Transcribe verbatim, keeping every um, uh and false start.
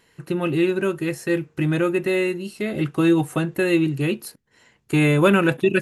último libro, que es el primero que te dije, El código fuente de Bill Gates, que bueno, lo estoy